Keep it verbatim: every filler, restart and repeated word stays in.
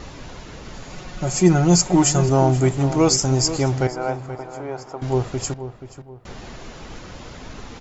Афина, мне скучно дома быть, не просто ни с кем поиграть. Хочу я с тобой, хочу, хочу.